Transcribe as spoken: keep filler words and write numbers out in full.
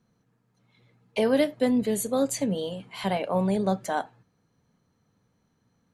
It would have been visible to me had I only looked up.